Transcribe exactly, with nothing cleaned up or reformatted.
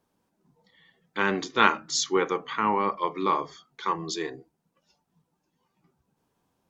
And that's where the power of love comes in.